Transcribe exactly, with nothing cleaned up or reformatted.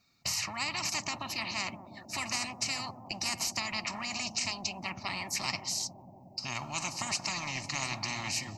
right off the top of your head for them to get started really changing their clients' lives? Yeah, well, the first thing you've got to do is you